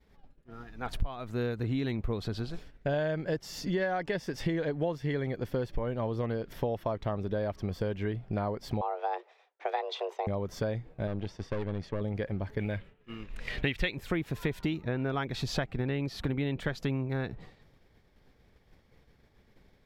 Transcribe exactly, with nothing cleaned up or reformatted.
Right, and that's part of the, the healing process, is it? Um, it's yeah, I guess it's heal. It was healing at the first point. I was on it four or five times a day after my surgery. Now it's more of a prevention thing, I would say, um, just to save any swelling getting back in there. Mm. Now you've taken three for fifty in the Lancashire second innings. It's going to be an interesting. Uh,